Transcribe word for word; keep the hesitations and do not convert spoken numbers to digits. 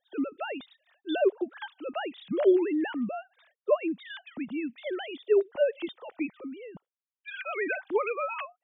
Customer base. Local customer base. Small in number. Got in touch with you. Can they still purchase coffee from you? Sorry, that's one of them.